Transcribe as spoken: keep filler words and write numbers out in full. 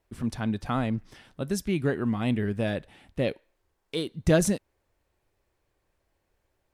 from time to time, let this be a great reminder that that it doesn't